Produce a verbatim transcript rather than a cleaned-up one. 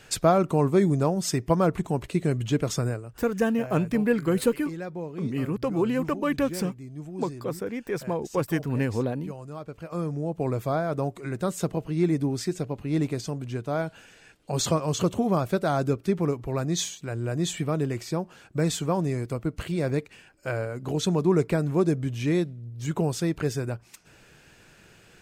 qu'on le veuille ou non, c'est pas mal plus compliqué qu'un budget personnel. Sir जाने अन्तिम rail गइसक्यो मेरो त भोलि एउटा बैठक छ म कसरी त्यसमा उपस्थित हुने होला नि On a à peu près un mois pour le faire donc le temps de s'approprier les dossiers de s'approprier les questions budgétaires on se on se retrouve en fait à adopter pour le, pour l'année l'année suivante l'élection bien souvent on est un peu pris avec euh, grosso modo le canevas de budget du conseil précédent.